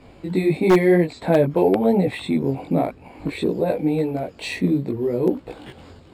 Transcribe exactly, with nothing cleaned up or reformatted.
to do here is tie a bowl in if she will not, if she'll let me and not chew the rope.